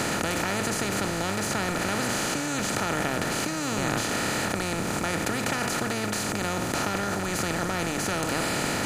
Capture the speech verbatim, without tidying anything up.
Like, I had to say for the longest time, and I was a huge Potterhead, huge. Yeah. I mean, my three cats were named, you know, Potter, Weasley, and Hermione, so yep.